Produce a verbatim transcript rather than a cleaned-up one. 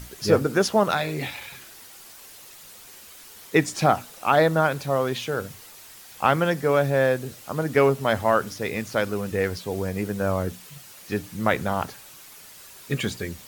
So, yeah. But this one, I, it's tough. I am not entirely sure. I'm going to go ahead. I'm going to go with my heart and say Inside Llewyn Davis will win, even though I did, might not. Interesting.